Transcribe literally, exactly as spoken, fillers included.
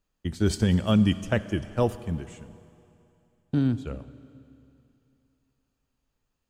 existing undetected health condition. Mm. So,